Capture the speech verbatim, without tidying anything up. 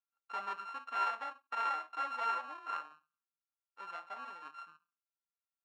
ser modificada para causar algum mal. Exatamente.